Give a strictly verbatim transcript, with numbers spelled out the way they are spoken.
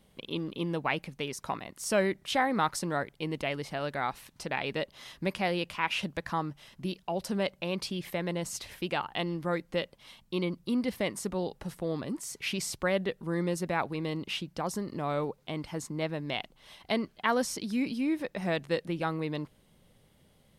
in, in the wake of these comments. So Sharri Markson wrote in the Daily Telegraph today that Michaelia Cash had become the ultimate anti-feminist figure, and wrote that in an indefensible performance, she spread rumours about women she doesn't know and has never met. And Alice, you, you've heard that the young women